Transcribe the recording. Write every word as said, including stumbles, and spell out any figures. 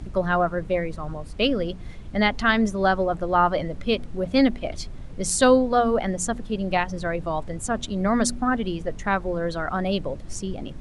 however, varies almost daily, and at times the level of the lava in the pit within a pit is so low and the suffocating gases are evolved in such enormous quantities that travelers are unable to see anything.